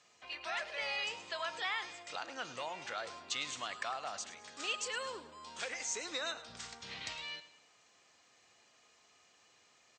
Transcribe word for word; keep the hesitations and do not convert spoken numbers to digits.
Happy birthday! So what plans? Planning a long drive. Changed my car last week. Me too. Hey, same here.